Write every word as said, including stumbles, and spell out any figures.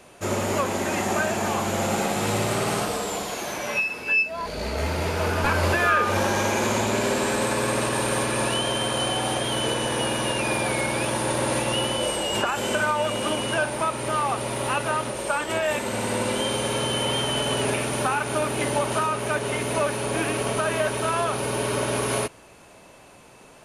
Posádka číslo čtyři sta jedna.